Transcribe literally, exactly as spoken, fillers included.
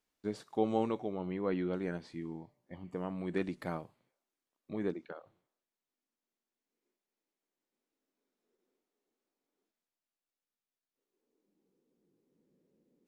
Entonces, ¿cómo uno como amigo ayuda a alguien así, Hugo? Es un tema muy delicado, muy delicado.